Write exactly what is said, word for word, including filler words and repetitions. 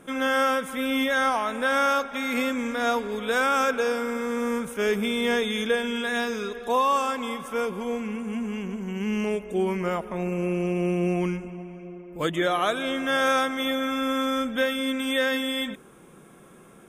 في أعناقهم أغلالا فهي إلى الأذقان فهم مقمحون وجعلنا من بين أيديهم